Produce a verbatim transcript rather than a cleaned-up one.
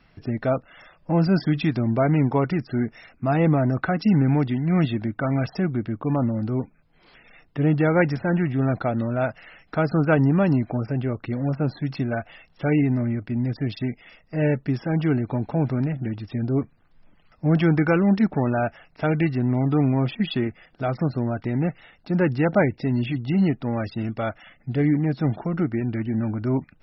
Zeka Onsa Suchi Dom Bamin Gotitsu, Maema no Kachi Memoji Nyunjibi Kanga Serbibi Kumanondo. Terenjaga Jisanju Juna Kanola, Kasonza Nimani Consanjoki, Onsa Suchi la, Sai no Yopi Nesushi, E Pisanjuli con Contone, Legitendo. Onjun de Galunti Kola, Tagdi Nondo Moshushi, Lason Somatene, Jenda Japai Tenishu Jini Tonga Shimpa, Dayu Nesun Kodubi and Daju Nongodo.